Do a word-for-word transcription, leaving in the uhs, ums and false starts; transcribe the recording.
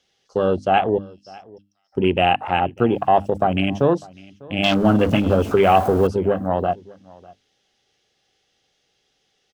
closed that was pretty bad, had pretty awful financials. And one of the things that was pretty awful was it wouldn't roll that